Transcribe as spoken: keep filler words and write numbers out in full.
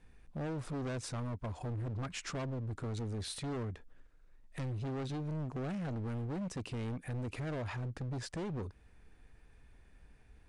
All through that summer, Pahom had much trouble because of the steward, and he was even glad when winter came and the cattle had to be stabled.